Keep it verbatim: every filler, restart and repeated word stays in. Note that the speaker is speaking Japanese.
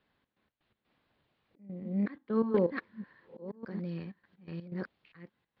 うん、あと、なんかね、ええ、なあ